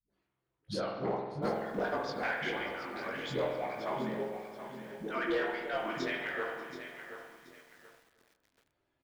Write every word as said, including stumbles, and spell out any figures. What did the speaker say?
So, that was actually, I just don't want to tell you. No, again, we know it's in your